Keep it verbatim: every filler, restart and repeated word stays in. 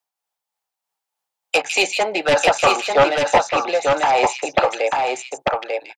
Existen diversas Existen soluciones, diversas soluciones a, este problema, a este problema.